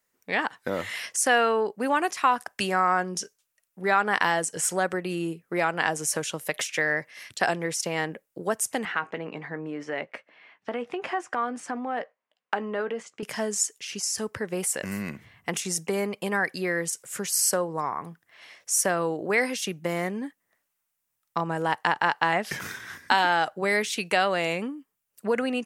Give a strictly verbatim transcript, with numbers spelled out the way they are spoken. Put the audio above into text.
Yeah. yeah. So we want to talk beyond Rihanna as a celebrity, Rihanna as a social fixture, to understand what's been happening in her music that I think has gone somewhat unnoticed because she's so pervasive mm. and she's been in our ears for so long. So where has she been all my life? Uh, uh, I've. Uh, where is she going? What do we need